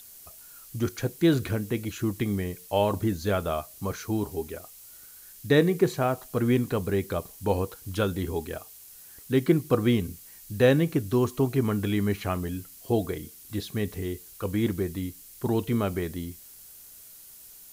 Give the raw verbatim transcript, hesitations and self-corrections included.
جو چھتیس گھنٹے کی شوٹنگ میں اور بھی زیادہ مشہور ہو گیا۔ ڈینی کے ساتھ پروین کا بریک اپ بہت جلدی ہو گیا، لیکن پروین ڈینی کے دوستوں کی منڈلی میں شامل ہو گئی، جس میں تھے کبیر بیدی، پروتیما بیدی،